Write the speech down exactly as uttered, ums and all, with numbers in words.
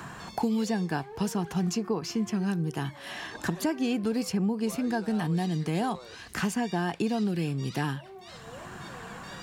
고무장갑 벗어 던지고 신청합니다. 갑자기 노래 제목이 생각은 안 나는데요. 가사가 이런 노래입니다.